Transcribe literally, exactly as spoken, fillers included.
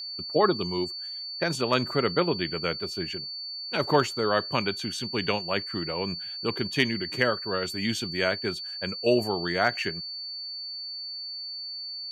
supported the move tends to lend credibility to that decision. Now, of course, there are pundits who simply don't like Trudeau, and they'll continue to characterize the use of the act as an overreaction.